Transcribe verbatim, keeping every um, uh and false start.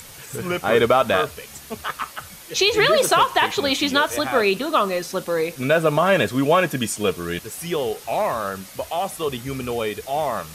Slippery. I ain't about that. Perfect. She's really soft, actually. She's not slippery. Dugong is slippery. And that's a minus. We want it to be slippery. The seal arms, but also the humanoid arm.